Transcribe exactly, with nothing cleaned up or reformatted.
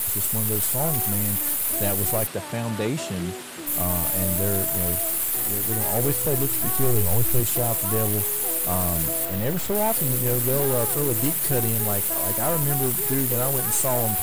Just one of those songs, man, that was like the foundation. Uh, and they're, you know, they're, they're gonna always play "Looks to Kill." They're gonna always play "Shout the Devil." Um, and every so often, you know, they'll uh, throw a deep cut in. Like, like I remember, dude, when I went and saw them